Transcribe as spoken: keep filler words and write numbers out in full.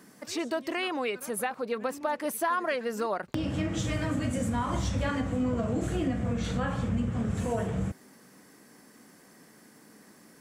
Чи дотримується заходів безпеки сам ревізор? Яким чином ви дізналися, що я не помила руки і не пройшла вхідний контроль?